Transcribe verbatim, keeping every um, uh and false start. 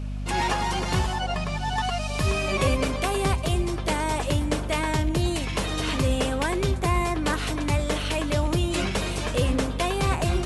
انت يا انت انت مين حلوة انت ما احنا الحلوين. انت يا انت